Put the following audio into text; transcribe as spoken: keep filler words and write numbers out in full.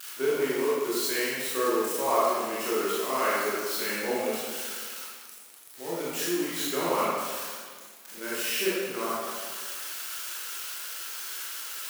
Then we look the same startled thought into each other's eyes at the same moment. More than two weeks gone, and that ship not